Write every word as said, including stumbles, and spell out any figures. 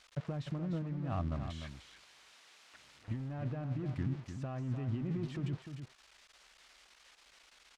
Yaklaşmanın önemini anlamış. Günlerden bir gün sahilde yeni bir çocuk çocuk